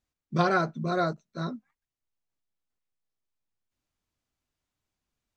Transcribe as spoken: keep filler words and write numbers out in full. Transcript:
Barato, barato, tá?